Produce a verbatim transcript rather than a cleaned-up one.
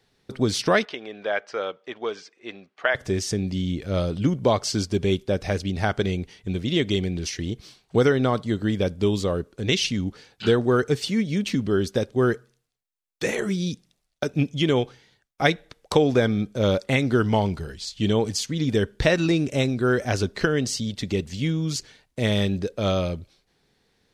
What was striking in that uh, it was in practice in the uh, loot boxes debate that has been happening in the video game industry, whether or not you agree that those are an issue, there were a few YouTubers that were very, uh, you know, I call them uh, anger mongers. You know, it's really they're peddling anger as a currency to get views and uh,